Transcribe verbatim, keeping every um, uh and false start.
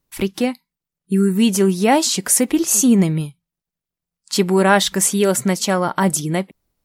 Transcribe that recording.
Африке и увидел ящик с апельсинами. Чебурашка съел сначала один апельсин,